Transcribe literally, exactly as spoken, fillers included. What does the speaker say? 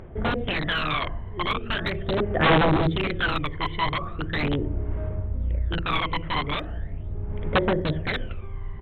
Okay, the rest of the script I will use the description box. You can look at it further. This is the script.